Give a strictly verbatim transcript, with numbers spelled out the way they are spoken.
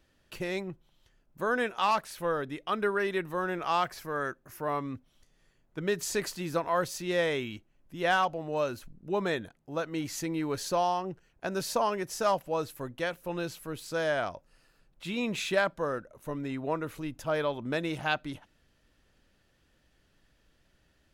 King. Vernon Oxford, the underrated Vernon Oxford from the mid-sixties on R C A. The album was Woman, Let Me Sing You a Song, and the song itself was Forgetfulness for Sale. Gene Shepard from the wonderfully titled Many Happy